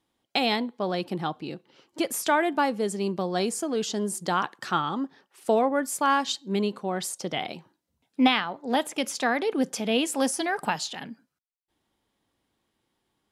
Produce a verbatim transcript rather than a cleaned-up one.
And Belay can help you. Get started by visiting belaysolutions.com forward slash mini course today. Now, let's get started with today's listener question.